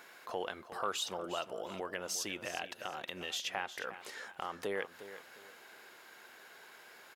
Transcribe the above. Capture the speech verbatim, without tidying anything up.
and personal level, and we're going to see that uh, in this chapter. Um, there.